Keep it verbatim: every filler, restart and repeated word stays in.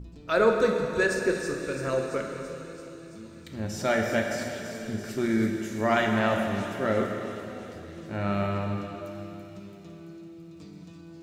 I don't think the biscuits have been helping. Uh, side effects include dry mouth and throat. Um,